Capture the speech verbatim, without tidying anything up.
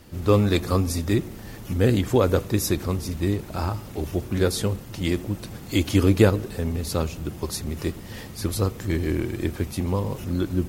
donne les grandes idées, mais il faut adapter ces grandes idées à, aux populations qui écoutent et qui regardent un message de proximité. C'est pour ça que, effectivement, le, le